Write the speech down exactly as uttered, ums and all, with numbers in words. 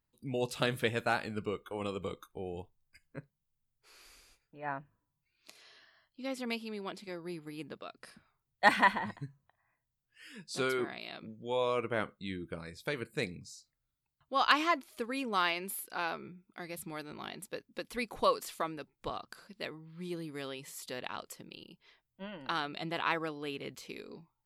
more time for that in the book or another book or... Yeah. You guys are making me want to go reread the book. So that's where I am. What about you guys? Favorite things? Well, I had three lines, um, or I guess more than lines, but but three quotes from the book that really, really stood out to me, mm. um, and that I related to